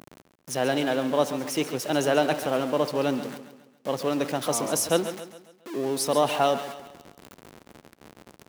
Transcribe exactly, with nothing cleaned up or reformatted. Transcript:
زعلانين على مباراة المكسيك، بس أنا زعلان أكثر على مباراة بولندا. مباراة بولندا كان خصم أسهل، وصراحة